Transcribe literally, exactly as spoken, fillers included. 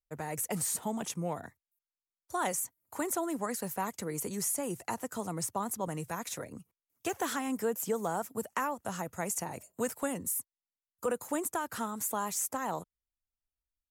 bags, and so much more. Plus, Quince only works with factories that use safe, ethical, and responsible manufacturing. Get the high-end goods you'll love without the high price tag with Quince. Go to quince.com slash style